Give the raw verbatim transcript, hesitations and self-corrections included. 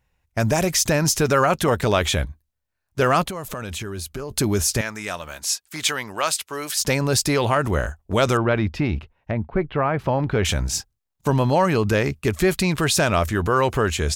And that extends to their outdoor collection. Their outdoor furniture is built to withstand the elements, featuring rust-proof stainless steel hardware, weather-ready teak, and quick-dry foam cushions. For Memorial Day, get fifteen percent off your Burrow purchase